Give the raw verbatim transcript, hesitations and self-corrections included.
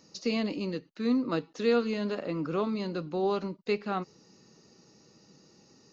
Se steane yn it pún mei triljende en gromjende boaren pikham.